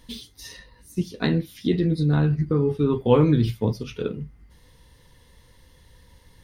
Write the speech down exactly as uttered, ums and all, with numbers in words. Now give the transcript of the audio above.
sich einen vierdimensionalen Hyperwürfel räumlich vorzustellen.